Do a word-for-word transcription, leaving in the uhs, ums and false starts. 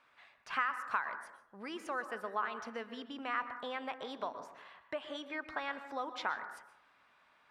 Task cards, resources aligned to the V B map and the A B L S, behavior plan flowcharts.